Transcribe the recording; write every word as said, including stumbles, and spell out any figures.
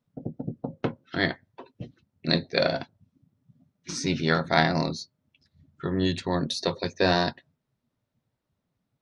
yeah, like the C V R files from uTorrent, stuff like that.